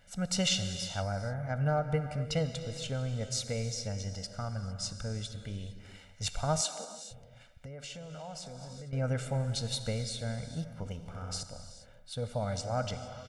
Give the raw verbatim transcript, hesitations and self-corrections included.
Mathematicians, however, have not been content with showing that space, as it is commonly supposed to be, is possible. They have shown also that many other forms of space are equally possible, so far as logic